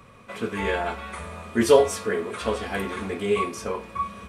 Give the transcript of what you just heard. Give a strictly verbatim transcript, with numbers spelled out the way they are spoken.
to the uh, results screen, which tells you how you did in the game. So